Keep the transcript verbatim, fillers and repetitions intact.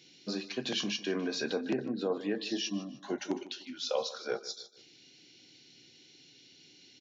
sich kritischen Stimmen des etablierten sowjetischen Kulturbetriebes ausgesetzt.